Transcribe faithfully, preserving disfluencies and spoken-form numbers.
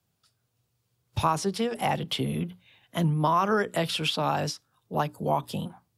positive attitude, and moderate exercise like walking.